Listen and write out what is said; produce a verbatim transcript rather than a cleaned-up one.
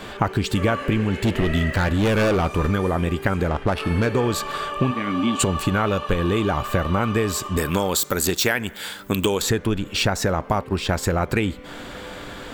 A câștigat primul titlu din carieră la turneul american de la Flushing Meadows, unde a învins-o în finală pe Leila Fernandez, de nouăsprezece ani, în două seturi, șase la patru, șase la trei.